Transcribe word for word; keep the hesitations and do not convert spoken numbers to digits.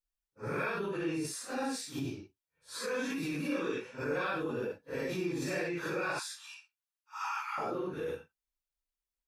Радуга сказки? Скажите, где вы, Радуга, такие взяли краски? Радуга?